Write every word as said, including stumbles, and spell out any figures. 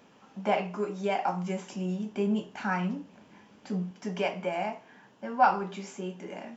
that good yet obviously they need time to to get there then what would you say to them